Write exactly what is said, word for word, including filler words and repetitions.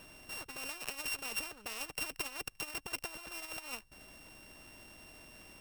मला आज माझ्या बँक खात्यात कर परतावा मिळाला